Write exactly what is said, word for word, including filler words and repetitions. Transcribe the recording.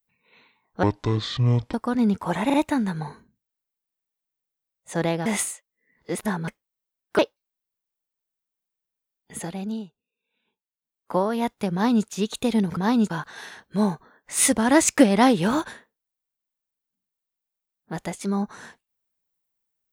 私のところに来られたんだもん。それがです。うさまっこい。それに、こうやって毎日生きてるのが毎日は、もう素晴らしく偉いよ。私も、